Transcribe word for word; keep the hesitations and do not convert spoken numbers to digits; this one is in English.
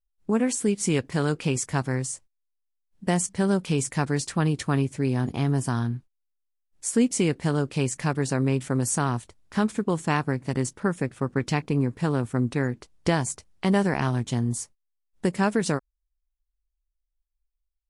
What are Sleepsia pillowcase covers? Best pillowcase covers twenty twenty-three on Amazon. Sleepsia pillowcase covers are made from a soft, comfortable fabric that is perfect for protecting your pillow from dirt, dust, and other allergens. The covers are